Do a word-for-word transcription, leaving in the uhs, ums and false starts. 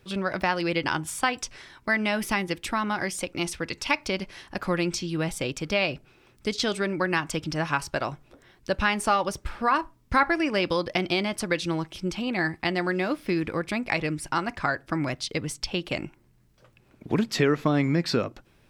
Children were evaluated on site, where no signs of trauma or sickness were detected, according to U S A Today. The children were not taken to the hospital. The pine sol was pro- properly labeled and in its original container, and there were no food or drink items on the cart from which it was taken. What a terrifying mix-up.